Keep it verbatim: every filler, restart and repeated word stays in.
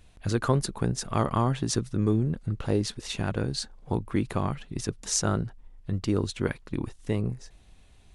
As a consequence, our art is of the moon and plays with shadows, while Greek art is of the sun and deals directly with things.